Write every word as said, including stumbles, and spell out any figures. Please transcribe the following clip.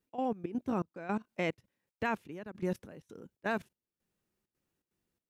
år mindre gør, at der er flere, der bliver stressede. Der er